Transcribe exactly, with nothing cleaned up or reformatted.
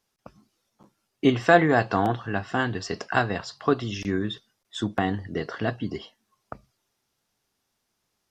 Il fallut attendre la fin de cette averse prodigieuse sous peine d'être lapidé.